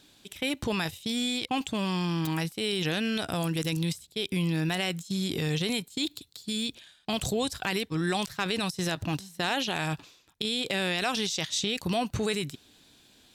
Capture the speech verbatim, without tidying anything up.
C'est créé pour ma fille. Quand on était jeune, on lui a diagnostiqué une maladie euh, génétique qui, entre autres, allait l'entraver dans ses apprentissages. Euh, et euh, alors, j'ai cherché comment on pouvait l'aider.